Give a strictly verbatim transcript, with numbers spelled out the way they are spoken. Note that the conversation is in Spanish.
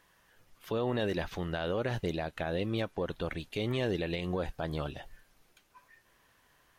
Fue una de las fundadoras de la Academia Puertorriqueña de la Lengua Española.